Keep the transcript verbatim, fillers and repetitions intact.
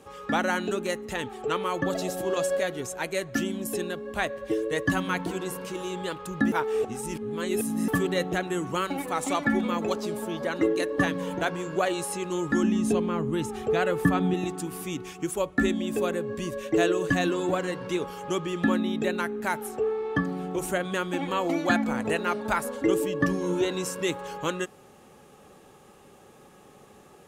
but I no get time. Now my watch is full of schedules. I get dreams in the pipe. The time I kill this killing me, I'm too big. Is it my feel the time they run fast, so I put my watch in fridge. I no get time. That be why you see no rollies on my wrist. Got a family to feed. You for pay me for the beef. Hello, hello, what a deal. No be money, then I cut. No friend me, I'm in my wiper. Then I pass. No fi do any snake on the